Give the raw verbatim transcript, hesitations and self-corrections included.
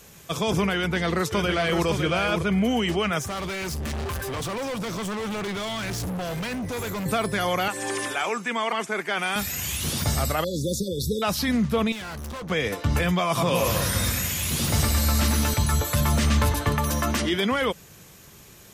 Zona y venta en el resto de la Eurociudad. Muy buenas tardes. Los saludos de José Luis Lorido. Es momento de contarte ahora la última hora más cercana a través, ya sabes, de la sintonía COPE en Badajoz. Y de nuevo